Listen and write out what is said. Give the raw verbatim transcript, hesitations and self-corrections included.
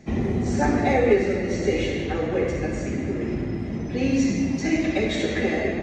Some areas of the station are wet and slippery. Please take extra care.